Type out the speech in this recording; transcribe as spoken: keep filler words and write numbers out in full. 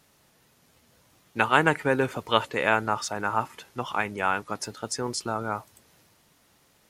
Nach einer Quelle verbrachte er nach seiner Haft noch ein Jahr im Konzentrationslager.